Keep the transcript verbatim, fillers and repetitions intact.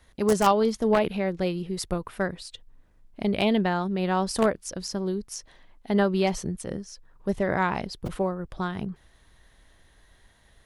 It was always the white-haired lady who spoke first, and Annabel made all sorts of salutes and obeisances with her eyes before replying.